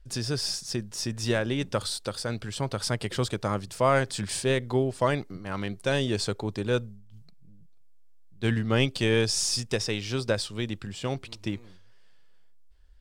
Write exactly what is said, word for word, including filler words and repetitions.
c'est ça, c'est, c'est d'y aller, tu ressens une pulsion, tu ressens quelque chose que tu as envie de faire, tu le fais, go, fine, mais en même temps, il y a ce côté-là de l'humain que si tu essaies juste d'assouvir des pulsions puis que tu es